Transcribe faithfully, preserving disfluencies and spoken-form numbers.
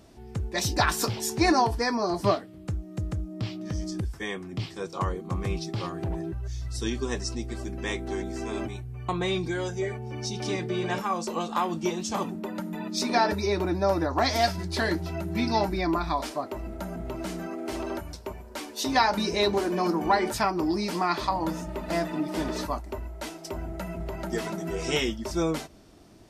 that she got some skin off that motherfucker. To the family, because alright, my main chick already met her. So you gonna have to sneak in through the back door, you feel me? My main girl here, she can't be in the house or else I would get in trouble. She gotta be able to know that right after the church, we gonna be in my house fucking. She gotta be able to know the right time to leave my house after we finish fucking. Give a nigga head, you feel me?